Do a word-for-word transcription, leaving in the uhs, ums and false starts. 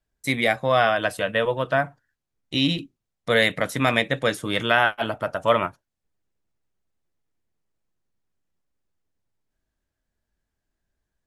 si viajo a la ciudad de Bogotá y pues, próximamente pues subirla a las plataformas.